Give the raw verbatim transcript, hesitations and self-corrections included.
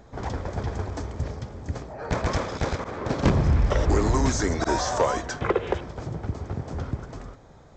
We're losing this fight.